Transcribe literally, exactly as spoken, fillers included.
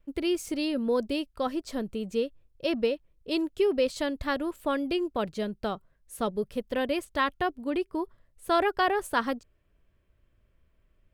ମନ୍ତ୍ରୀ ଶ୍ରୀ ମୋଦୀ କହିଛନ୍ତି ଯେ ଏବେ ଇନକ୍ୟୁବେସନ୍ ଠାରୁ ଫଣ୍ଡିଂ ପର୍ଯ୍ୟନ୍ତ ସବୁ କ୍ଷେତ୍ରରେ ଷ୍ଟାର୍ଟଅପ୍‌ଗୁଡ଼ିକୁ ସରକାର ସାହାଯ୍ୟ